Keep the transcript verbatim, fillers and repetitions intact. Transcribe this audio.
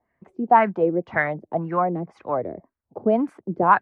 sixty-five day returns on your next order. Quince dot